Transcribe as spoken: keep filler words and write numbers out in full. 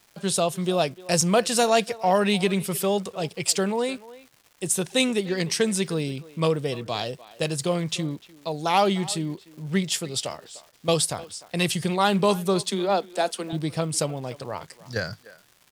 yourself and be like, as much as I like already getting fulfilled like externally, it's the thing that you're intrinsically motivated by that is going to allow you to reach for the stars most times. And if you can line both of those two up, that's when you become someone like The Rock. Yeah.